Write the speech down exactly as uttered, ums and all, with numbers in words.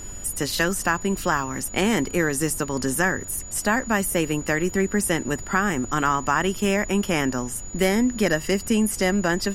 to show-stopping flowers and irresistible desserts, start by saving thirty-three percent with Prime on all body care and candles. Then get a fifteen-stem bunch of